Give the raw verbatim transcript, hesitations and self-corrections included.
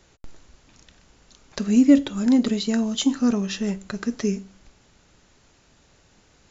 твои виртуальные друзья очень хорошие как и ты